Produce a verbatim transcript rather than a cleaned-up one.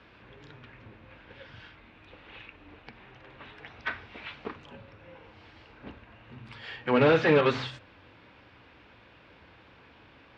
And one other thing that was